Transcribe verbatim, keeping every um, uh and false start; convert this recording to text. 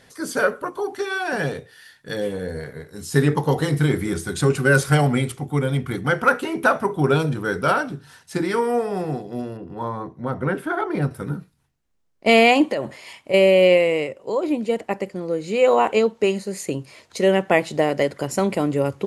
que serve para qualquer. É, seria para qualquer entrevista, que se eu estivesse realmente procurando emprego. Mas para quem está procurando de verdade, seria um- um- uma, uma grande ferramenta, né? É, então, é, hoje em dia a tecnologia, eu, eu penso assim, tirando a parte da, da educação, que é onde eu atuo,